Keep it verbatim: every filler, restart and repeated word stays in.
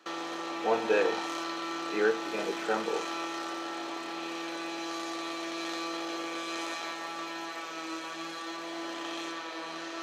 One day, the earth began to tremble.